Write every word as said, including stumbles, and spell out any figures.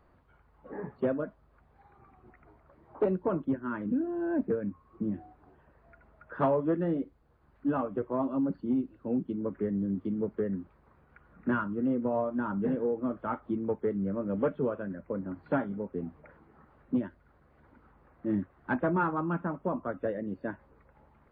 เสียบัดเป็นคนขี้หายเนื้อเกินเนี่ยเขาอยู่ในเหล่าเจ้าของเอามาสีของกินบ่เป็นหนึ่งกินบ่เป็นน้ำอยู่ในบ่อน้ำอยู่ในโอ่งเขาตักกินบ่เป็นเนี่ยมันก็เบิดชั่วท่านเนี่ยคนทำใส่บ่เป็นเนี่ยอาตมาว่ามาทำความเข้าใจอันนี้ซะ